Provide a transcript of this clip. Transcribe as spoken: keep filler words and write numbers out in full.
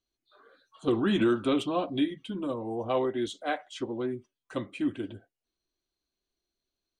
The reader does not need to know how it is actually computed.